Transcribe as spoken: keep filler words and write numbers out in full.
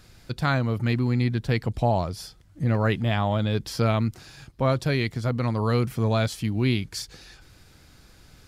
the time of maybe we need to take a pause, you know, right now. And it's, um, boy, I'll tell you, because I've been on the road for the last few weeks,